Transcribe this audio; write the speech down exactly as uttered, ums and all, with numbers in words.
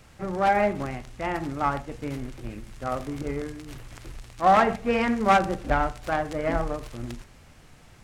Where I went and lodged up in the kinks of the years, all sin was a tossed by the elephant.